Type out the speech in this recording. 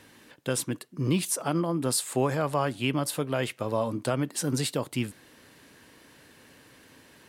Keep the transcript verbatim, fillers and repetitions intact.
das mit nichts anderem, das vorher war, jemals vergleichbar war. Und damit ist an sich auch die